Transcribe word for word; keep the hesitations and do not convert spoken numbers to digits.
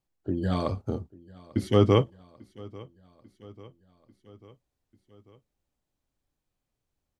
Ja, ja. Geht's weiter? Geht's weiter? Geht's weiter? Geht's weiter? Geht's weiter?